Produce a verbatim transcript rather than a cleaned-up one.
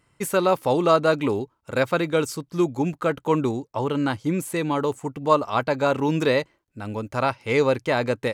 ಪ್ರತೀ ಸಲ ಫೌಲ್ ಆದಾಗ್ಲೂ ರೆಫರಿಗಳ್ ಸುತ್ಲೂ ಗುಂಪ್ ಕಟ್ಕೊಂಡು ಅವ್ರನ್ನ ಹಿಂಸೆ ಮಾಡೋ ಫುಟ್ಬಾಲ್ ಆಟಗಾರ್ರೂಂದ್ರೆ ನಂಗೊಂಥರ ಹೇವರ್ಕೆ ಆಗತ್ತೆ.